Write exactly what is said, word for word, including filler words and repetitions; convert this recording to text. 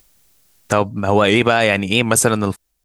طب هو ايه بقى، يعني ايه مثلا